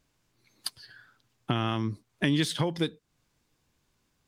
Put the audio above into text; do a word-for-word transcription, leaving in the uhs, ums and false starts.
Um, and you just hope that